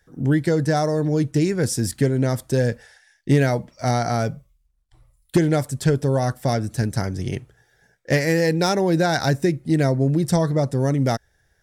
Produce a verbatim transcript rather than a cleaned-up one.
Rico Dowdle or Malik Davis is good enough to, you know, uh, uh, good enough to tote the rock five to ten times a game. And, and not only that, I think, you know, when we talk about the running back,